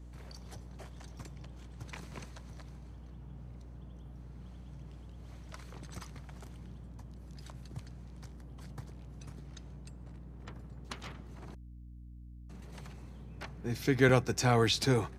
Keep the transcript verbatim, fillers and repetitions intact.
They figured out the towers too.